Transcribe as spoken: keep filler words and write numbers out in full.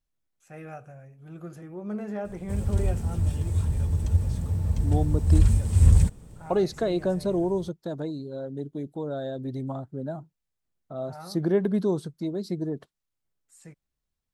सही बात है भाई, बिल्कुल सही। वो मैंने शायद हिंट थोड़ी आसान दे दी। मोमबत्ती। हाँ और भाई इसका सही एक है, सही आंसर है। और हो सकता है भाई, अ, मेरे को एक और आया अभी दिमाग में ना। अ, हाँ, सिगरेट भी तो हो सकती है भाई, सिगरेट।